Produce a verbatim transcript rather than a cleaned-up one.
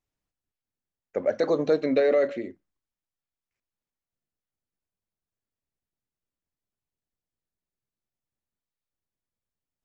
طب اتاك اون تايتن ده ايه رايك فيه؟